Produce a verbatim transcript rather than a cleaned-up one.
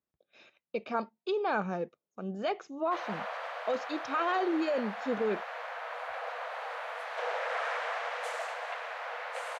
Er kam innerhalb von sechs Wochen aus Italien zurück.